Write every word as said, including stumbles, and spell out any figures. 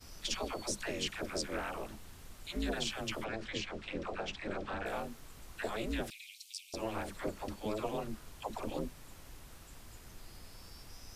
és csatlakozz te is kedvező áron. Ingyenesen csak a legfrissebb két adást éred már el, de ha ingyen feliratkozol az onlinekönyv pont hu oldalon, akkor ott